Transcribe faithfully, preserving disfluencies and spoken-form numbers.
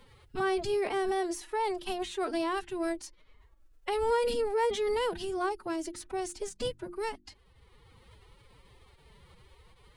My dear M M's friend came shortly afterwards, and when he read your note, he likewise expressed his deep regret.